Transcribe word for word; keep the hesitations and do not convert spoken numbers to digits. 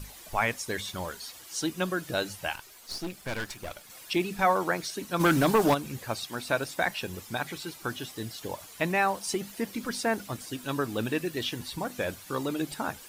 quiets their snores. Sleep Number does that. Sleep better together. J D Power ranks Sleep Number number one in customer satisfaction with mattresses purchased in-store. And now, save fifty percent on Sleep Number limited edition smart beds for a limited time.